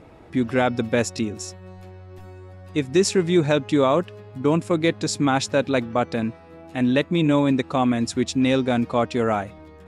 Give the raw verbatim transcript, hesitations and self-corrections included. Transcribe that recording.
you grab the best deals. If this review helped you out, don't forget to smash that like button and let me know in the comments which nail gun caught your eye.